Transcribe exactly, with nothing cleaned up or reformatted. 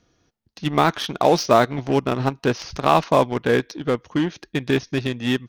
Die Marx'schen Aussagen wurden anhand des Straffa-Modells überprüft, in das nicht in jedem